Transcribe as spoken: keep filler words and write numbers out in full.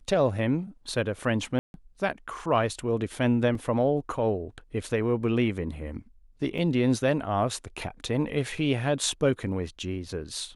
"Tell him," said a Frenchman, "that Christ will defend them from all cold, if they will believe in him." The Indians then asked the captain if he had spoken with Jesus.